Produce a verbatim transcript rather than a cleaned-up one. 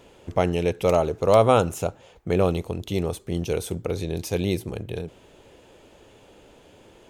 La campagna elettorale però avanza, Meloni continua a spingere sul presidenzialismo e